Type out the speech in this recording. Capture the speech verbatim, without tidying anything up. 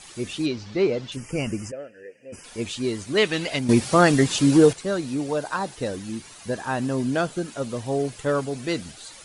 If she is dead, she can't exonerate me. If she is living and we find her, she will tell you what I tell you, that I know nothing of the whole terrible business.